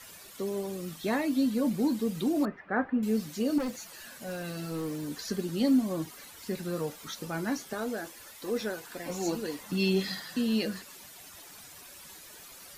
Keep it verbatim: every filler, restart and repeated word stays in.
то я ее буду думать, как ее сделать э, современную сервировку, чтобы она стала тоже красивой. Вот. И... и